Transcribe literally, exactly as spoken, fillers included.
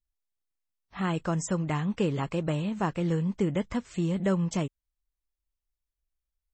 Hai con sông đáng kể là cái bé và cái lớn từ đất thấp phía đông chảy